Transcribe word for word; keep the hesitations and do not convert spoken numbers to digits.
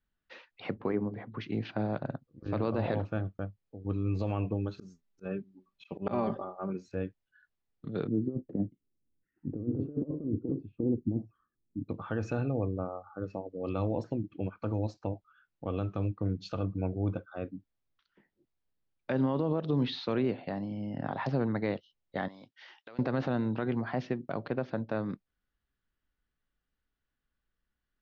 بيحبوا ايه وما بيحبوش ايه ف... اه فالوضع حلو. اه فاهم فاهم، والنظام عندهم ماشي ازاي، شغلهم اه بيبقى عامل ازاي. ب- بالظبط يعني. طب انت شايف اصلا فرص الشغل في مصر بتبقى حاجة سهلة ولا حاجة صعبة، ولا هو اصلا بتبقى محتاجة واسطة، ولا انت ممكن تشتغل بمجهودك عادي؟ الموضوع برضو مش صريح يعني، على حسب المجال يعني. لو انت مثلا راجل محاسب او كده فانت